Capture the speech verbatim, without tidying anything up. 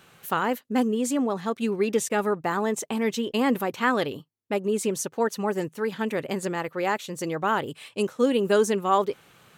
five. Magnesium will help you rediscover balance, energy, and vitality. Magnesium supports more than three hundred enzymatic reactions in your body, including those involved in